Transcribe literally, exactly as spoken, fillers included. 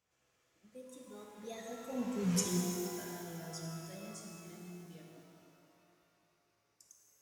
Betty Boop viaja con Punchy hasta las montañas en pleno invierno.